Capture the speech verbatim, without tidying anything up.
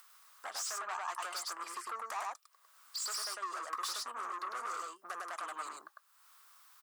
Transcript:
Per salvar aquesta dificultat, se seguia el procediment d'una llei del Parlament.